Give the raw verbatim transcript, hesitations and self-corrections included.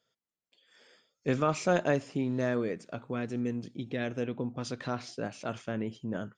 Efallai aeth hi'n newid ac wedyn mynd i gerdded o gwmpas y castell ar phen ei hunan.